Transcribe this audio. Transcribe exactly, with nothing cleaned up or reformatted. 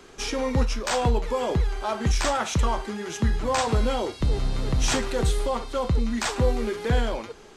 Showing what you all about. I be trash talking you as we brawling out. Shit gets fucked up when we throwing it down.